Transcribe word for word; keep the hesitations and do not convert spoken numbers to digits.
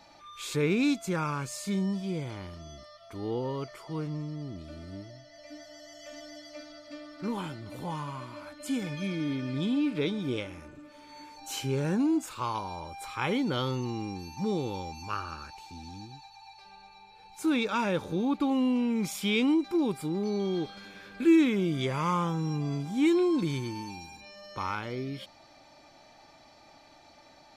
谁家新燕啄春泥？乱花渐欲迷人眼，浅草才能没马蹄。最爱湖东行不足，绿杨阴里白。